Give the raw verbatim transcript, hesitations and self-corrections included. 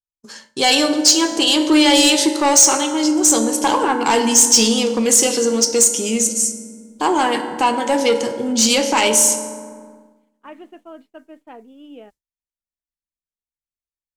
E aí eu não tinha tempo e aí ficou só na imaginação. Mas tá lá a listinha, eu comecei a fazer umas pesquisas. Tá lá, tá na gaveta. Um dia faz. Aí você falou de tapeçaria.